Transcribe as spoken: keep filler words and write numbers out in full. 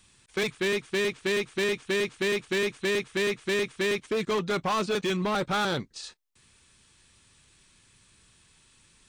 Fake, fake, fake, fake, fake, fake, fake, fake, fake, fake, fake, fake, fake, deposit in my pants.